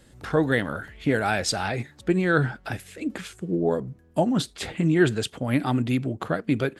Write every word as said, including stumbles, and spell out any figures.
programmer here at I S I. It's been here, I think, for almost ten years at this point. Amandeep will correct me, but